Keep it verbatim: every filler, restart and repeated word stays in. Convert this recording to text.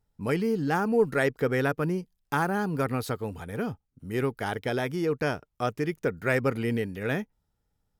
मैले लामो ड्राइभका बेला पनि आराम गर्न सकूँ भनेर मेरो कारका लागि एउटा अतिरिक्त ड्राइभर लिने निर्णय